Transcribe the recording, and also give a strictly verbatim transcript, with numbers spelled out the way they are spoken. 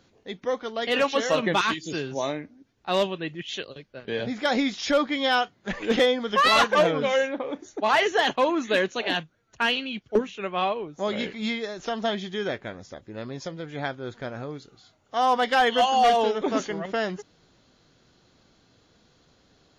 He broke a leg. Hit him with some boxes. I love when they do shit like that. Yeah. He's got he's choking out Kane with a garden hose. Why is that hose there? It's like a tiny portion of a hose. Well, right. you, you sometimes you do that kind of stuff. You know what I mean? Sometimes you have those kind of hoses. Oh my god! He ripped oh, him right through the fucking wrong? fence.